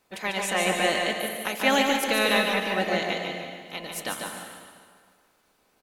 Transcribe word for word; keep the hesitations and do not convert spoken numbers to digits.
I'm trying to say, but it, I feel like it's good, I'm happy with it, and, and it's done.